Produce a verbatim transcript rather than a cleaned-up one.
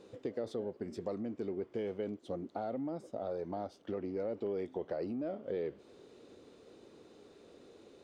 En este caso, principalmente lo que ustedes ven son armas, además clorhidrato de cocaína. Eh,